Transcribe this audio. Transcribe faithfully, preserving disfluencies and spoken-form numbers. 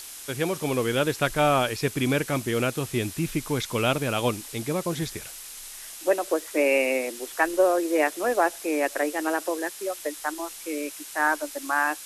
Decíamos, como novedad destaca ese primer campeonato científico escolar de Aragón. ¿En qué va a consistir? Bueno, pues eh, buscando ideas nuevas que atraigan a la población, pensamos que quizá donde más